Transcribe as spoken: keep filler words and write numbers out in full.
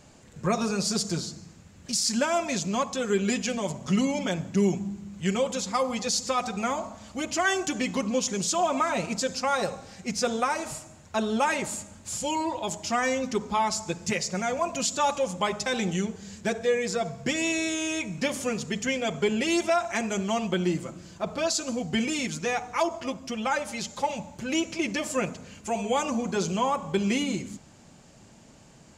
Brothers and sisters, Islam is not a religion of gloom and doom. You notice how we just started now? We're trying to be good Muslims. So am I. It's a trial. It's a life, a life full of trying to pass the test. And I want to start off by telling you that there is a big difference between a believer and a non-believer. A person who believes, their outlook to life is completely different from one who does not believe.